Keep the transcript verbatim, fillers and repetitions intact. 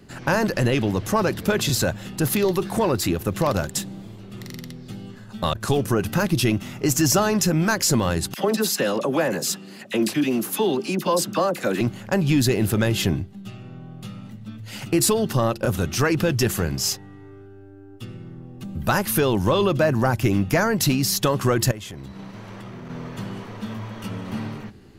and enable the product purchaser to feel the quality of the product. Our corporate packaging is designed to maximize point-of-sale awareness, including full E P O S barcoding and user information. It's all part of the Draper difference. Backfill roller bed racking guarantees stock rotation.